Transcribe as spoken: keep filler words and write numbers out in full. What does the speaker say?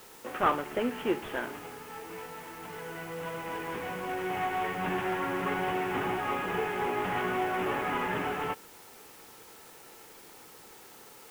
promising future.